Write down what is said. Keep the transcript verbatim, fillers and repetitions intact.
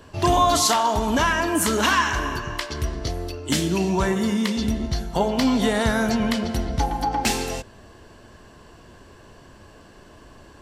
多少男子汉，一怒为红颜。